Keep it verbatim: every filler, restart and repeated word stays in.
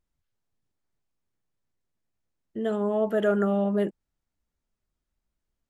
No, pero no, me-